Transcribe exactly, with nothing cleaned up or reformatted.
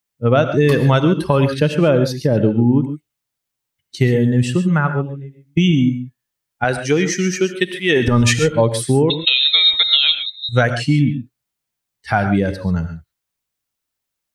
و بعد اومده بود تاریخچه‌شو بررسی کرده بود که نوشته بود مقاله نویسی از جایی شروع شد که توی دانشگاه آکسفورد وکیل تربیت کنن